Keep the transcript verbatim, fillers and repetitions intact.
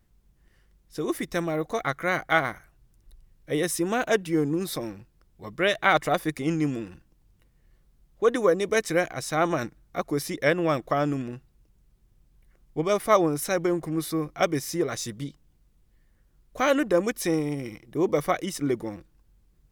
Sɛ wofi Tamarekɔ Accra a ɛyɛ sima aduonu nson wɔ berɛ a traffic nni mu. Wode w'ani bɛkyerɛ Asaman akosi N one kwan no mu. Wobɛfa wo nsa benkum so abesi Lahyebi. Kwan no da mu tee de wobɛfa East Legon.